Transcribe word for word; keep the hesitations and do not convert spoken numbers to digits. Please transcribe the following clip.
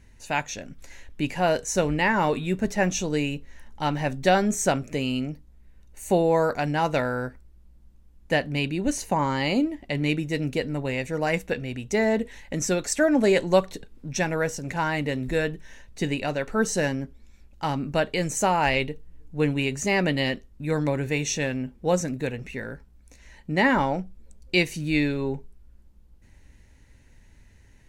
faction. Because so now you potentially um, have done something for another that maybe was fine and maybe didn't get in the way of your life, but maybe did. And so externally it looked generous and kind and good to the other person. Um, but inside, when we examine it, your motivation wasn't good and pure. Now, if you